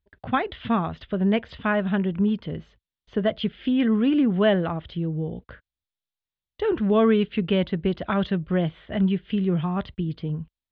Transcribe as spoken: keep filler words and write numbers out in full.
quite fast for the next five hundred meters so that you feel really well after your walk. Don't worry if you get a bit out of breath and you feel your heart beating.